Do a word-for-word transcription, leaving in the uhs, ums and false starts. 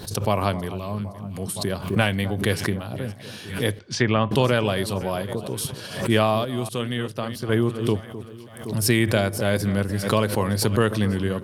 sitä parhaimmillaan on mustia, näin niin kuin keskimäärin. Et sillä on todella iso vaikutus. Ja just oli New York Timesilla juttu siitä, että esimerkiksi Kaliforniassa Berkeleyn yliopistossa